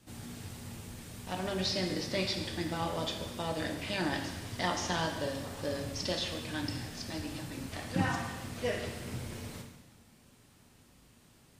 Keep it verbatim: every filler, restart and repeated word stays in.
I don't understand the distinction between biological father and parent outside the, the statutory context. Maybe helping with that. Yeah. The,